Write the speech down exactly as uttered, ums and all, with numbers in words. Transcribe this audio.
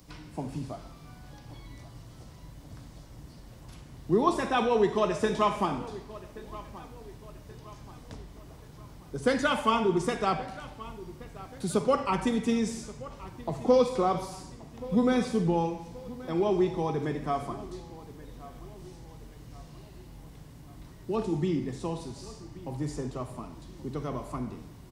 from FIFA. We will set up what we call the central fund. The central fund will be set up to support activities of coast clubs, women's football, and what we call the medical fund. What will be the sources of this central fund? We talk about funding.